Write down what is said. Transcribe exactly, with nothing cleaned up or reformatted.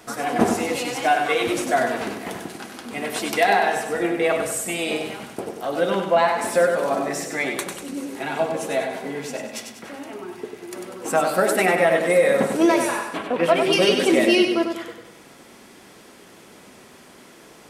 And I'm going to see if she's got a baby started in there. And if she does, we're going to be able to see a little black circle on this screen. And I hope it's there for your sake. So the first thing I got to do is... What if you get confused with...